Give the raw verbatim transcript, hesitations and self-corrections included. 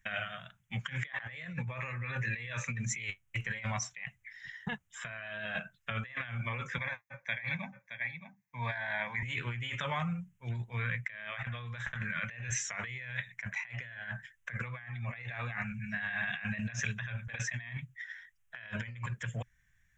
آه، مقيم فيها حاليا وبره البلد اللي هي اصلا جنسيتي اللي هي مصر يعني. ف فبدأ انا مولود في بلد غريبه غريبه و- ودي ودي طبعا و- وكواحد برضه دخل مدارس السعوديه كانت حاجه تجربه يعني مغايره قوي عن آه، عن الناس اللي دخلت مدارس هنا يعني. آه، باني كنت في